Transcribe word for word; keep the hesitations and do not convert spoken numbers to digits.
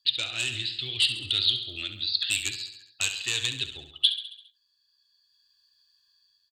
bei allen historischen Untersuchungen des Krieges als der Wendepunkt.